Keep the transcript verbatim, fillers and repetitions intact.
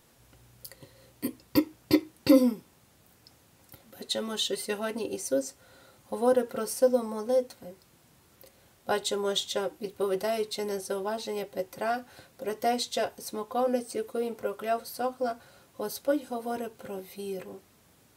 Бачимо, що сьогодні Ісус говорить про силу молитви. Бачимо, що, відповідаючи на зауваження Петра про те, що смоковницю, яку він прокляв, всохла, Господь говорить про віру.